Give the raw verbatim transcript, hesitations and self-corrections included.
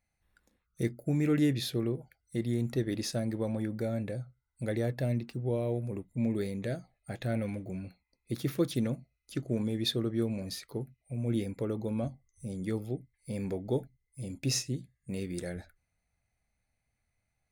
Ekkuumiro ly'ebisolo ery'Entebbe lisangibwa mu Uganda nga lyatandikibwawo mu lukumi lwenda ataano mu gumu. Ekifo kino kikuuma ebisolo by'omu nsiko omuli empologoma, enjovu, embogo, empisi n'ebirala.